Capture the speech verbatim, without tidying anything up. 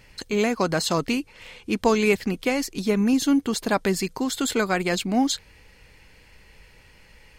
λέγοντας ότι οι πολυεθνικές γεμίζουν τους τραπεζικούς τους λογαριασμούς